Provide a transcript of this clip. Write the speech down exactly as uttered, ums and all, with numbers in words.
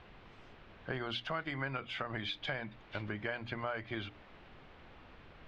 He was twenty minutes from his tent and began to make his